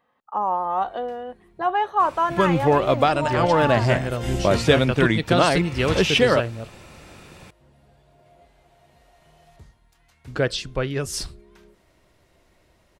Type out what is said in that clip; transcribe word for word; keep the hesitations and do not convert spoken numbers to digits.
อ๋อเออเราไปขอตอนไหน Open for about an hour and a half. By seven thirty tonight, a sheriff. Гачи боец.